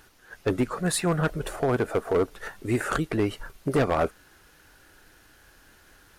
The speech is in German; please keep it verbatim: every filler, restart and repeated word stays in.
Die Kommission hat mit Freude verfolgt, wie friedlich der Wahl